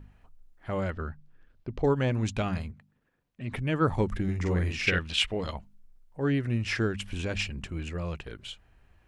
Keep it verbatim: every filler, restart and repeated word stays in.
However, the poor man was dying, and could never hope to enjoy his share of the spoil, or even ensure its possession to his relatives.